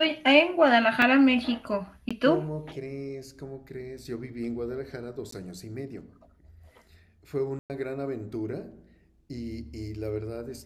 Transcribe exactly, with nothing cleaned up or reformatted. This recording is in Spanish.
Estoy en Guadalajara, México. ¿Y tú? ¿Cómo crees? ¿Cómo crees? Yo viví en Guadalajara dos años y medio. Fue una gran aventura y, y la verdad es